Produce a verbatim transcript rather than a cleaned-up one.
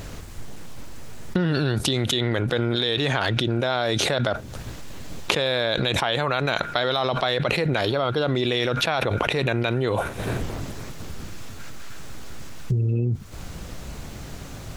อืมอืมจริงจริงเหมือนเป็นเลที่หากินได้แค่แบบแค่ในไทยเท่านั้นอ่ะไปเวลาเราไปประเทศไหนใช่ป่ะมันก็จะมีเลรสชาติของประเทศนั้นๆอยู่อืม